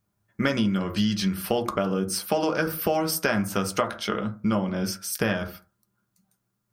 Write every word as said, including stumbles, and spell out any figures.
Many Norwegian folk ballads follow a four-stanza structure known as stave.